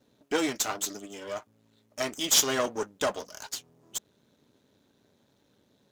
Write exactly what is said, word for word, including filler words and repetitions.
billion times the living area, and each layer would double that.